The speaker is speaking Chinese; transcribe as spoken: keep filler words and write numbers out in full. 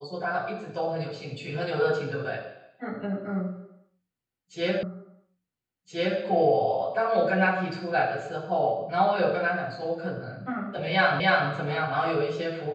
说大家一直都很有兴趣，很有热情，对不对？嗯嗯嗯。结结果当我跟他提出来的时候，然后我有跟他讲说，我可能嗯。怎么样怎么样怎么样，然后有一些服